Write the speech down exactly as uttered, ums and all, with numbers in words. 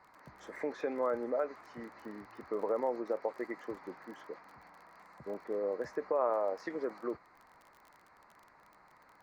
ce fonctionnement animal qui, qui, qui peut vraiment vous apporter quelque chose de plus, quoi. Donc euh, restez pas, si vous êtes bloqué